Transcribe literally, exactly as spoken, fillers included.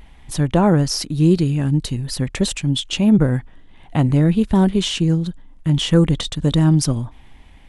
Sir Darras yede unto Sir Tristram's chamber, and there he found his shield, and showed it to the damsel.